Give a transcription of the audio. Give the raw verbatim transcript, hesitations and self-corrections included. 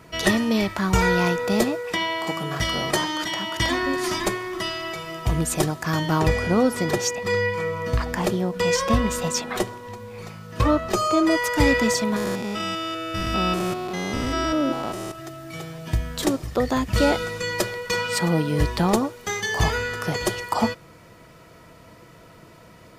懸命パンを焼いてこぐまくんはクタクタです。お店の看板をクローズにして明かりを消して店じまい。とっても疲れてしまう。ちょっとだけ、そう言うとこっくりこっ